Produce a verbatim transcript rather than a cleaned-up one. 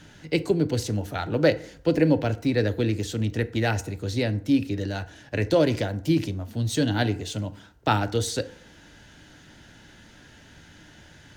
E come possiamo farlo? Beh, potremmo partire da quelli che sono i tre pilastri così antichi della retorica, antichi ma funzionali, che sono pathos,